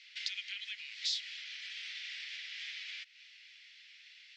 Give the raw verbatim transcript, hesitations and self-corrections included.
To the penalty box.